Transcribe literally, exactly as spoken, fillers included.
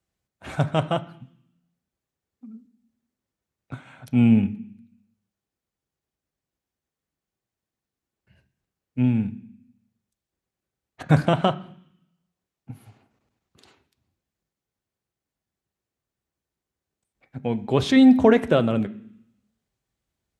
うん。うん。もう御朱印コレクターになるんだ。